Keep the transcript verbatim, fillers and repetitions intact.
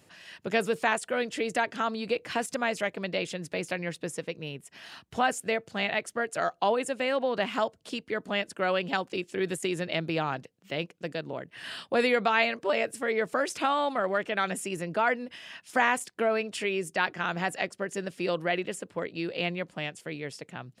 Because with fast growing trees dot com, you get customized recommendations based on your specific needs. Plus, their plant experts are always available to help keep your plants growing healthy through the season and beyond. Thank the good Lord. Whether you're buying plants for your first home or working on a seasoned garden, fast growing trees dot com has experts in the field ready to support you and your plants for years to come.